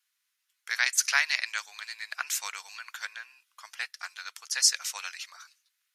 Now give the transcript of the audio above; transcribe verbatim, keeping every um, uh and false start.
Bereits kleine Änderungen in den Anforderungen können komplett andere Prozesse erforderlich machen.